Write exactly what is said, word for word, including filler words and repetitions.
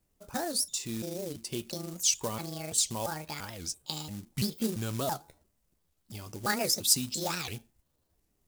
opposed to taking scrawnier, smaller guys and beefing them up. You know, the wonders of C G I.